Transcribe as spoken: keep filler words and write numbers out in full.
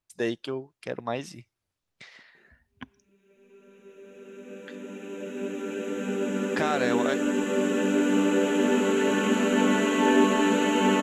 Isso daí que eu quero mais ir. Cara, eu acho...